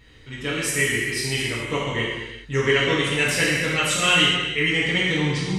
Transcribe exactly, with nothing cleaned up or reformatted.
Ritti alle stelle, che significa purtroppo che gli operatori finanziari internazionali evidentemente non giudicano